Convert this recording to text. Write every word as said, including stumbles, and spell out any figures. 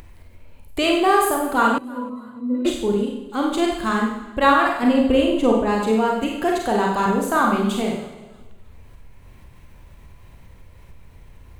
તેમના સમકાલીનોમાં અમરીશ પુરી, અમજદ ખાન, પ્રાણ અને પ્રેમ ચોપરા જેવા દિગ્ગજ કલાકારો સામેલ છે.